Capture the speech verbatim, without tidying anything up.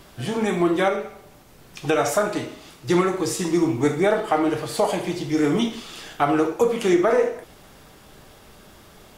journée mondiale de la santé jëmale ko si mbirum wér-gu-yaram xam ne dafa sooxe fii ci biir réew mi am na hôpitaux yu bare